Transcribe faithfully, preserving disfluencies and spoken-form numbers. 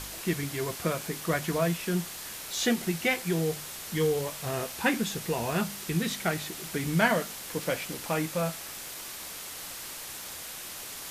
giving you a perfect graduation. Simply get your your uh, paper supplier, in this case it would be Marrott Professional Paper,